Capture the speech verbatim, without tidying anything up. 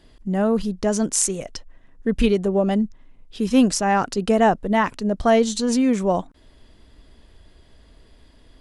"No, he doesn't see it," repeated the woman. "He thinks I ought to get up and act in the play just as usual."